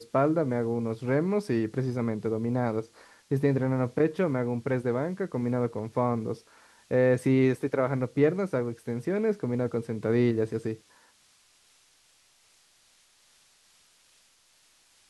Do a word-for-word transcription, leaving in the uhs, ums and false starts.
espalda, me hago unos remos y precisamente dominadas. Si estoy entrenando pecho, me hago un press de banca combinado con fondos. Eh, si estoy trabajando piernas, hago extensiones combinado con sentadillas y así.